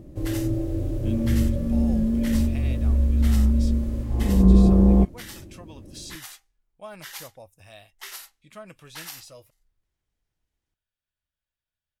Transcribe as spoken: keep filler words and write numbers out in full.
And he was bald with his hair down to his ass. It's just something. You went to the trouble of the suit. Why not chop off the hair? If you're trying to present yourself